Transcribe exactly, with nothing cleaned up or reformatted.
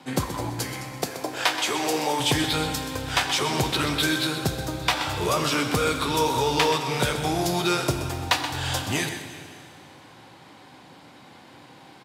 Чому мовчите, чому тремтите? Вам же пекло голодне буде. Ні.